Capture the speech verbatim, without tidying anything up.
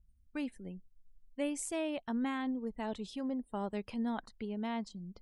Briefly, they say a man without a human father cannot be imagined.